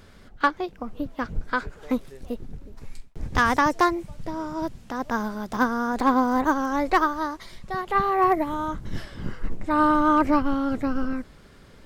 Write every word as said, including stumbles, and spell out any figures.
아이고야, 아이, 따다단, 따다다다라라라, 라라라라, 라라라.